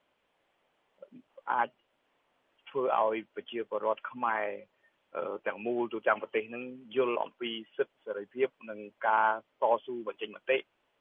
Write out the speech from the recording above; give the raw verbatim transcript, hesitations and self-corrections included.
អាចធ្វើឲ្យប្រជាពលរដ្ឋខ្មែរទាំងមូលទូទាំងប្រទេសនឹងយល់អំពីសិទ្ធិសេរីភាពនិងការតស៊ូបញ្ចេញមតិ